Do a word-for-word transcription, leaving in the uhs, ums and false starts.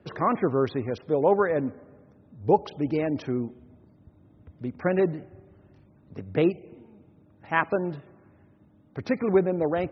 Controversy has spilled over, and books began to be printed. Debate happened, particularly within the rank